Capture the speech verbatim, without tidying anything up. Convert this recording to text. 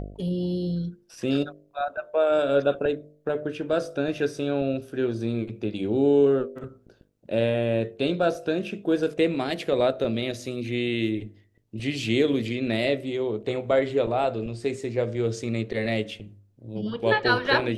E Sim, lá dá pra, dá pra ir pra curtir bastante, assim, um friozinho interior. É, tem bastante coisa temática lá também, assim, de, de gelo, de neve. Eu, tem o bar gelado, não sei se você já viu assim na internet. O- muito A legal, já poltrona